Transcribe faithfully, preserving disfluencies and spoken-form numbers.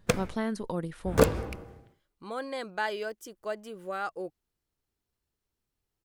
My plans were already formed. Mon ba yo ti Côte d'Ivoire au